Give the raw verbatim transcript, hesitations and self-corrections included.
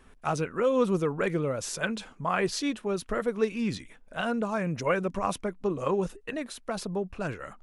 As it rose with a regular ascent, my seat was perfectly easy, and I enjoyed the prospect below with inexpressible pleasure.